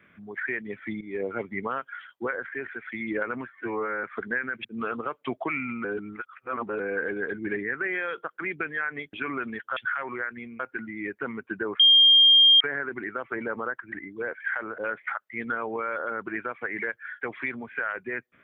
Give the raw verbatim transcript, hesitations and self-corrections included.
وثانية في غرديما، وأساسة في على مستوى فرنانة باش نغطوا كل الاقسام الولاية. هذا تقريبا يعني جل النقاش نحاولوا يعني النقاط اللي تم التداول فهذا بالإضافة إلى مراكز الإيواء في حال استحقينا، وبالإضافة إلى توفير مساعدات